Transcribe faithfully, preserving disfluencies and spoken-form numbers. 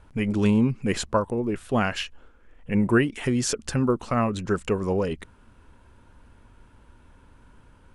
They gleam, they sparkle, they flash, and great heavy September clouds drift over the lake.